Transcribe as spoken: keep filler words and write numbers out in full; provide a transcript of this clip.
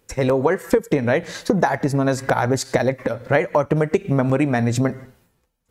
Hello World fifteen, right? So that is known as garbage collector, right? Automatic memory management